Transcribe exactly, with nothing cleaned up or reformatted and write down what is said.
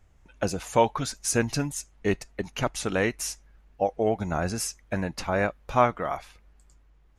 As a focus sentence, it encapsulates or organizes an entire paragraph.